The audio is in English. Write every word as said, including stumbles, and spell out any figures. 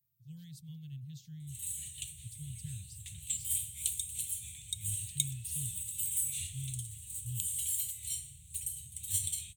glorious moment in history between terrorist attacks, or between two, between blank.